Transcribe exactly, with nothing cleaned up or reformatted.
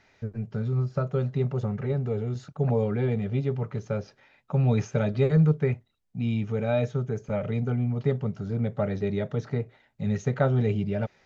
Entonces uno está todo el tiempo sonriendo, eso es como doble beneficio porque estás como distrayéndote y fuera de eso te estás riendo al mismo tiempo. Entonces me parecería pues que en este caso elegiría la